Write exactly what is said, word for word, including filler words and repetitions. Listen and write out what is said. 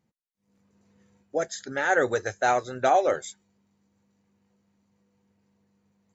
What's the matter with a thousand dollars?